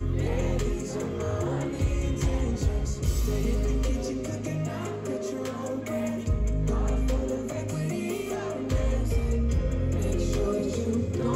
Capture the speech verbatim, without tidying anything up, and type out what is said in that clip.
Yeah, these are my only intentions. Stay in the kitchen cooking up, cut your own bread. Heart full of equity, I'm dancing. Make sure you know